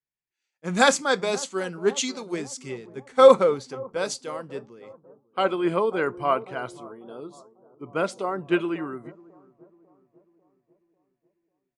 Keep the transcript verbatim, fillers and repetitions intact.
And that's my best friend, Richie the Whiz Kid, the co-host of Best Darn Diddly. Hi diddly ho there, podcast arenas. The Best Darn Diddly Review.